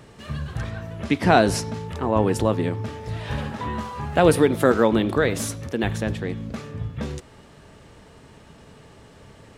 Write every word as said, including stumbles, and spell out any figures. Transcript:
Because I'll always love you. That was written for a girl named Grace, the next entry.